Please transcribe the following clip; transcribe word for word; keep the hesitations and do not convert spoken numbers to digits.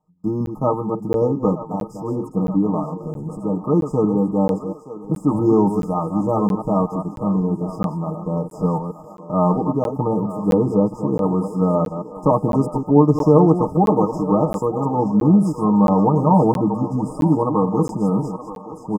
be covering it today, but actually it's going to be a lot of things. We've got a great show today, guys. Mister Reels is out. He's out on the couch at the Premiers or something like that. So uh, what we got coming out today is actually, I was uh, talking just before the show with the Hornets rep, so I got a little news from uh, one and all with the U G C, one of our listeners.